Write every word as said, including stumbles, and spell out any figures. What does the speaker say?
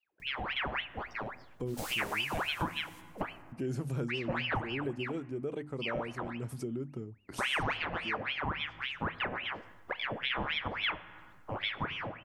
Okay. ¿Qué eso pasó? Increíble, yo no, yo no recordaba eso en absoluto.